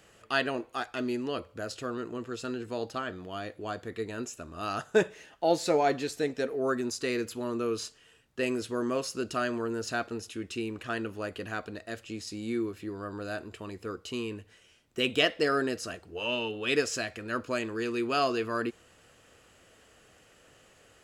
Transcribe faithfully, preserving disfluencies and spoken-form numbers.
I don't, I, I mean, look, best tournament win percentage of all time. Why why pick against them? Uh, also, I just think that Oregon State, it's one of those things where most of the time when this happens to a team, kind of like it happened to F G C U, if you remember that in twenty thirteen, they get there and it's like, whoa, wait a second, they're playing really well. They've already